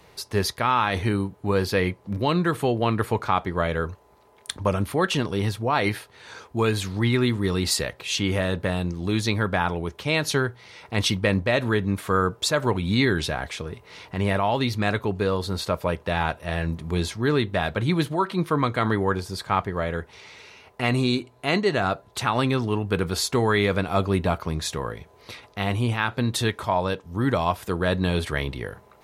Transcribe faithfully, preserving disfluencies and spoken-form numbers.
this guy who was a wonderful, wonderful copywriter. But unfortunately, his wife was really, really sick. She had been losing her battle with cancer, and she'd been bedridden for several years, actually. And he had all these medical bills and stuff like that, and was really bad. But he was working for Montgomery Ward as this copywriter, and he ended up telling a little bit of a story of an ugly duckling story. And he happened to call it Rudolph the Red-Nosed Reindeer.